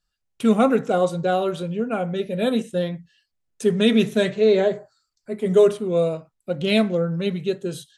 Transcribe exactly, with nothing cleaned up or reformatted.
two hundred thousand dollars and you're not making anything, to maybe think, hey, I, I can go to a, a gambler and maybe get this